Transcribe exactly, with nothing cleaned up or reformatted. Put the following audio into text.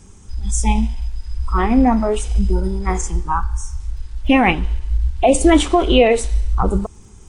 Missing, climbing numbers, and building a nesting box. Hearing, asymmetrical ears of the